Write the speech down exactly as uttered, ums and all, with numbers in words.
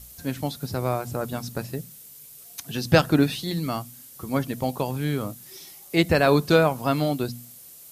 mais je pense que ça va, ça va bien se passer. J'espère que le film, que moi je n'ai pas encore vu, est à la hauteur vraiment de